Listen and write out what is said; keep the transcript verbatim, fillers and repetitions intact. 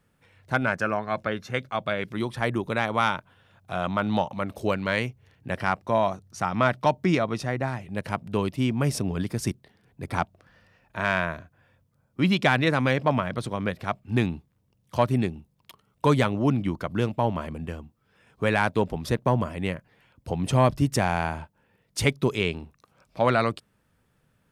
ท่านอาจจะลองเอาไปเช็คเอาไปประยุกต์ใช้ดูก็ได้ว่าเอ่อมันเหมาะมันควรไหมนะครับก็สามารถ copy เอาไปใช้ได้นะครับโดยที่ไม่สงวนลิขสิทธิ์นะครับอ่าวิธีการที่จะทำให้เป้าหมายประสบความสำเร็จครับหนึ่งข้อที่หนึ่งก็ยังวุ่นอยู่กับเรื่องเป้าหมายเหมือนเดิมเวลาตัวผมเซตเป้าหมายเนี่ยผมชอบที่จะเช็คตัวเองเพราะเวลาเรา